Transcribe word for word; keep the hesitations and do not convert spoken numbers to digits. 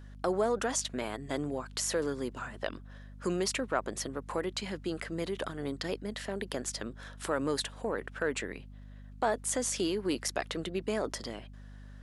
A well-dressed man then walked surlily by them, whom Mister Robinson reported to have been committed on an indictment found against him for a most horrid perjury. But, says he, we expect him to be bailed today.